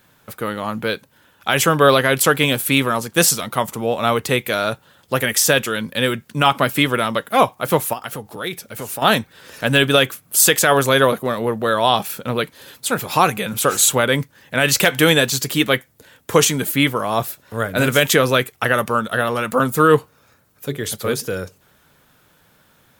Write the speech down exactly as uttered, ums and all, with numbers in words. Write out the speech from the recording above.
going on, but I just remember like I'd start getting a fever and I was like, this is uncomfortable, and I would take a like an Excedrin and it would knock my fever down. I'm like, oh, I feel fine. I feel great. I feel fine. And then it'd be like six hours later, like when it would wear off, and I'm like, I'm starting to feel hot again. I'm starting sweating, and I just kept doing that just to keep like pushing the fever off. Right. And then eventually I was like, I gotta burn. I gotta let it burn through. I think you're supposed to